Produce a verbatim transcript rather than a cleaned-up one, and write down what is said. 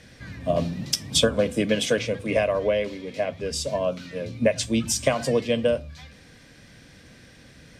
Um, certainly, if the administration, if we had our way, we would have this on the next week's council agenda.